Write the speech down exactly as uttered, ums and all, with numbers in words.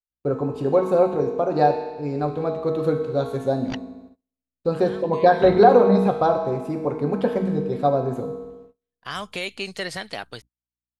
pero como si le vuelves a dar otro disparo, ya en automático tú solo te haces daño. Entonces, Ah, ok, como que ok. arreglaron esa parte, sí, porque mucha gente se quejaba de eso. Ah, ok, qué interesante. Ah, pues